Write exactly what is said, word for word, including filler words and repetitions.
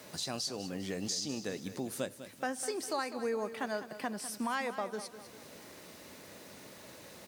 像是我们人性的一部分。But it seems like we will kind of kind of smile about this.